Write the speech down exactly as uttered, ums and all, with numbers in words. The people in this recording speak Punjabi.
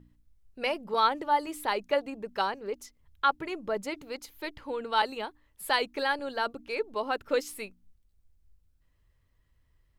ਮੈਂ ਗੁਆਂਢ ਵਾਲੀ ਸਾਈਕਲ ਦੀ ਦੁਕਾਨ ਵਿੱਚ ਆਪਣੇ ਬਜਟ ਵਿੱਚ ਫਿੱਟ ਹੋਣ ਵਾਲੀਆਂ ਸਾਈਕਲਾਂ ਨੂੰ ਲੱਭ ਕੇ ਬਹੁਤ ਖੁਸ਼ ਸੀ।